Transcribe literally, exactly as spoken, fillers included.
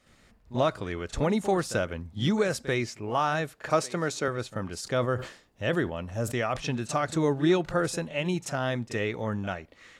Luckily, with twenty-four seven U S-based live customer service from Discover, everyone has the option to talk to a real person anytime, day or night.